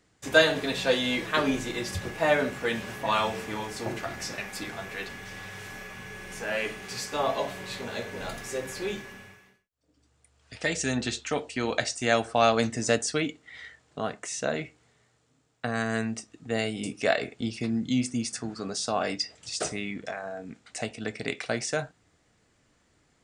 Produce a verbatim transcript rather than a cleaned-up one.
Today I'm going to show you how easy it is to prepare and print a file for your Zortrax M two hundred. So to start off, we're just going to open up Z Suite. Okay, so then just drop your S T L file into Z Suite, like so, and there you go. You can use these tools on the side just to um, take a look at it closer.